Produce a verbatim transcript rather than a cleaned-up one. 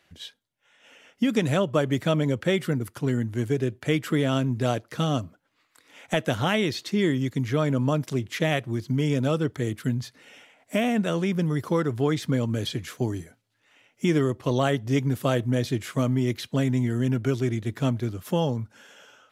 You can help by becoming a patron of Clear and Vivid at patreon dot com. At the highest tier, you can join a monthly chat with me and other patrons, and I'll even record a voicemail message for you. Either a polite, dignified message from me explaining your inability to come to the phone,